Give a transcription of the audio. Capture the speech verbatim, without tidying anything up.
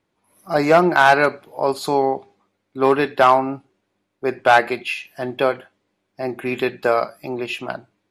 A young Arab, also loaded down with baggage, entered and greeted the Englishman.